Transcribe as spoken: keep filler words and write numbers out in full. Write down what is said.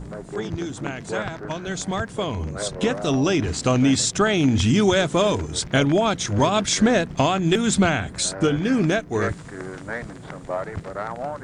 Free Newsmax app on their smartphones. Get the latest on these strange U F Os and watch Rob Schmitt on Newsmax, the new network. Naming somebody, but I want